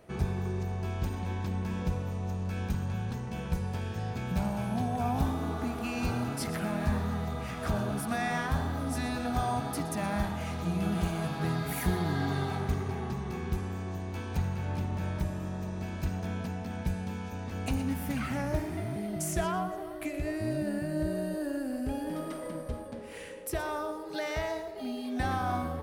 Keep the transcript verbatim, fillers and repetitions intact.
Don't let me know.